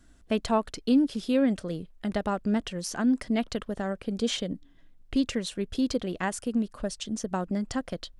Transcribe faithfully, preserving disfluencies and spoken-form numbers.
They talked incoherently and about matters unconnected with our condition, Peters repeatedly asking me questions about Nantucket.